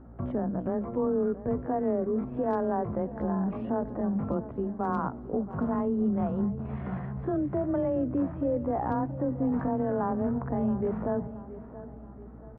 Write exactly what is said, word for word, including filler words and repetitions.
În războiul pe care Rusia l-a declanșat împotriva Ucrainei. Sunt temele ediției de astăzi, în care îl avem ca invitat